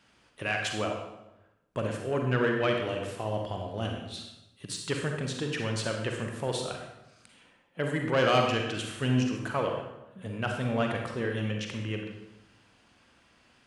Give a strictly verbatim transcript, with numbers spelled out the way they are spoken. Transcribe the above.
It acts well. But if ordinary white light fall upon a lens, its different constituents have different foci. Every bright object is fringed with color, and nothing like a clear image can be